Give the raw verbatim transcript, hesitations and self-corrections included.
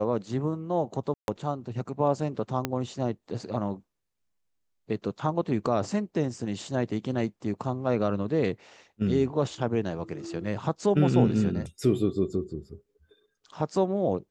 が自分の言葉をちゃんと ひゃくパーセント 単語にしないって、あの、えっと、単語というか、センテンスにしないといけないっていう考えがあるので、うん、英語が喋れないわけですよね。発音もそうですよね。うんうんうん、そうそうそうそうそう。発音も